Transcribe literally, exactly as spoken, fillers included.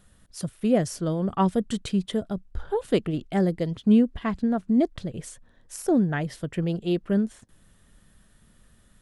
Sophia Sloane offered to teach her a perfectly elegant new pattern of knit lace, so nice for trimming aprons.